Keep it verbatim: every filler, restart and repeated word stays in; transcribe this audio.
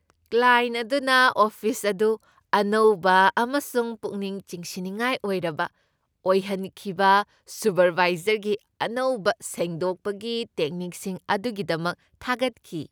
Client ꯑꯗꯨꯅ office ꯑꯗꯨ ꯑꯅꯧꯕ ꯑꯃꯁꯨꯡ ꯄꯨꯛꯅꯤꯡ ꯆꯤꯡꯁꯤꯟꯅꯤꯡꯉꯥꯏ ꯑꯣꯏꯔꯕ ꯑꯣꯏꯍꯟꯈꯤꯕ ꯁꯨꯄꯔꯚꯥꯏꯖꯔꯒꯤ ꯑꯅꯧꯕ ꯁꯦꯡꯗꯣꯛꯄꯒꯤ ꯇꯦꯛꯅꯤꯛꯁꯤꯡ ꯑꯗꯨꯒꯤꯗꯃꯛ ꯊꯥꯒꯠꯈꯤ꯫